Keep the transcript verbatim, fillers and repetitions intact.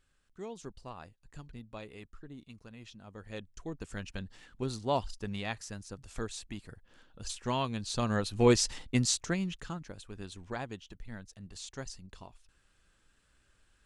Girl's reply, accompanied by a pretty inclination of her head toward the Frenchman, was lost in the accents of the first speaker, a strong and sonorous voice in strange contrast with his ravaged appearance and distressing cough.